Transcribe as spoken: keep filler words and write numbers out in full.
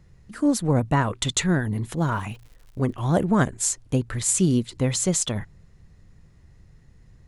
Eagles were about to turn and fly, when all at once they perceived their sister.